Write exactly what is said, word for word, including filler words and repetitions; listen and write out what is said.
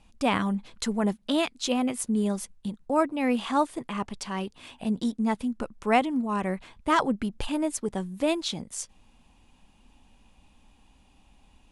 down to one of Aunt Janet's meals in ordinary health and appetite and eat nothing but bread and water, that would be penance with a vengeance.